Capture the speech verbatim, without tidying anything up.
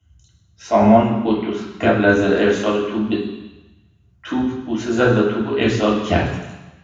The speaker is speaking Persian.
سامان قدوس قبل از ارسال توپ به توپ بوسه زد و توپ ارسال کرد.